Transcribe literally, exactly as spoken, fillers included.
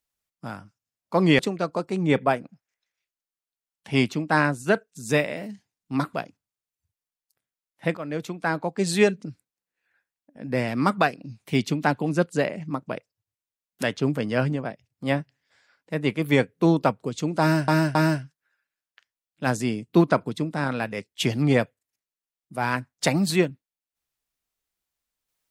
À, có nghiệp, chúng ta có cái nghiệp bệnh thì chúng ta rất dễ mắc bệnh. Thế còn nếu chúng ta có cái duyên để mắc bệnh thì chúng ta cũng rất dễ mắc bệnh. Đại chúng phải nhớ như vậy nhé. Thế thì cái việc tu tập của chúng ta là gì? Tu tập của chúng ta là để chuyển nghiệp và tránh duyên.